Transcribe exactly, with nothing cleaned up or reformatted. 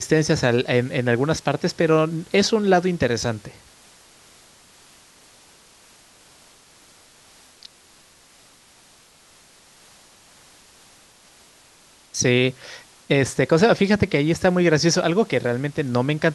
resistencias al, en, en algunas partes, pero es un lado interesante. Sí, este, cosa, fíjate que ahí está muy gracioso. Algo que realmente no me encanta